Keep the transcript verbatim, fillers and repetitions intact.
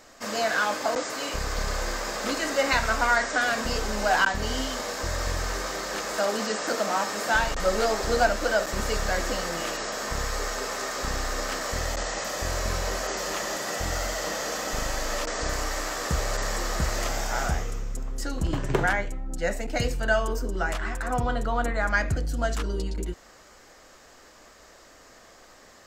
then I'll post it. We just been having a hard time getting what I need, so we just took them off the site. But we'll we're gonna put up some six thirteen wigs. Too easy, right? Just in case for those who like, I, I don't want to go under there, I might put too much glue, you could do